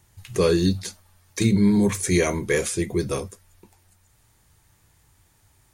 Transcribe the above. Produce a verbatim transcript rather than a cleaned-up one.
Dweud dim wrthi am beth ddigwyddodd.